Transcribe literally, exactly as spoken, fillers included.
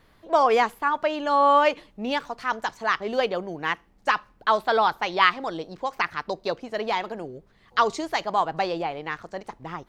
โบอย่าเศร้าไปเลยเนี่ยเขาทำจับฉลากเรื่อยๆเดี๋ยวหนูนะจับเอาสลอดใส่ยาให้หมดเลยอีพวกสาขาโตเกียวพี่จะได้ย้ายมากับหนูเอาชื่อใส่กระบอกแบบใบใหญ่ๆเลยนะเขาจะได้จับได้